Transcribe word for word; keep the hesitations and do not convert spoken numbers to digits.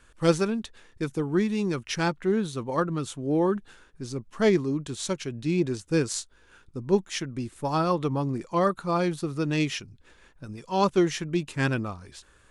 President, if the reading of chapters of Artemus Ward is a prelude to such a deed as this, the book should be filed among the archives of the nation, and the author should be canonized.